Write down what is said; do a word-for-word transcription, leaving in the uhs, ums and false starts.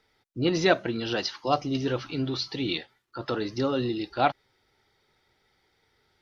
Нельзя принижать вклад лидеров индустрии, которые сделали лекарства